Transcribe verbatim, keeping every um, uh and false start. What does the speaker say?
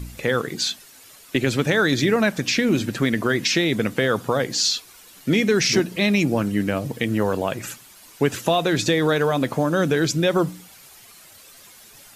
Harry's. Because with Harry's, you don't have to choose between a great shave and a fair price. Neither should anyone you know in your life. With Father's Day right around the corner, there's never...